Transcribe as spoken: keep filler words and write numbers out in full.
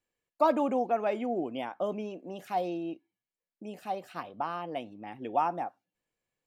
ก็ดูๆกันไว้อยู่เนี่ย เออ มี มีใคร มีใครขายบ้าน อะไรอย่างงี้ไหม? หรือว่าแบบ